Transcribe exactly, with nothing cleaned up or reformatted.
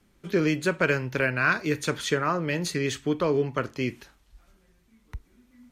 S'utilitza per a entrenar i excepcionalment s'hi disputa algun partit.